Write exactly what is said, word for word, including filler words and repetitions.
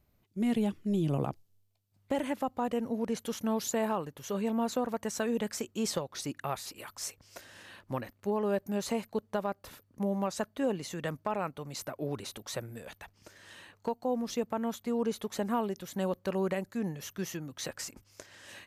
Merja Niilola. Perhevapaiden uudistus nousee hallitusohjelmaa sorvatessa yhdeksi isoksi asiaksi. Monet puolueet myös hehkuttavat muun muassa työllisyyden parantumista uudistuksen myötä. Kokoomus jopa nosti uudistuksen hallitusneuvotteluiden kynnyskysymykseksi.